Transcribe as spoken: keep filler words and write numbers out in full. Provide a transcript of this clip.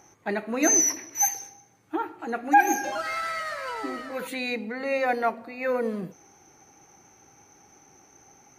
Anak mo yun? Ha? Anak mo yun? Imposible, anak yun.